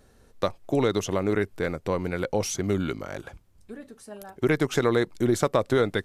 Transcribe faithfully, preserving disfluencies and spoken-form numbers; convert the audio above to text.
kuljetusalan yrittäjänä toimineelle Ossi Myllymäelle. Yrityksellä? Yrityksellä oli yli sata työntekijää.